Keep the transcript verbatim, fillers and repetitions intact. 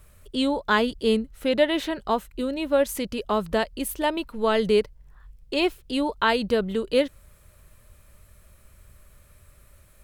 এফইউআইএন federation of university of the Islamic ওয়ার্ল্ডের এফইউআইডব্লিউ এর